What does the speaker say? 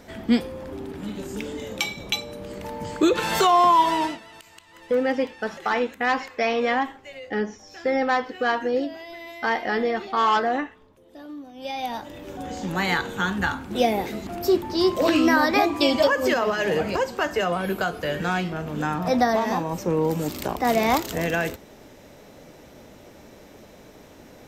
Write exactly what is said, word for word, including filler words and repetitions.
うんうっそー Cinematic for Spy Crash Dana and Cinematography by Ernie Haller いやいやほんまやさんだいやいや父になれって言ってパチは悪いパチパチは悪かったよな今のなえ誰ママはそれを思った誰えらい